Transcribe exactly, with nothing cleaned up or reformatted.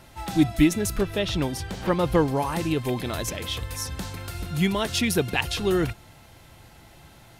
with business professionals from a variety of organisations. You might choose a Bachelor of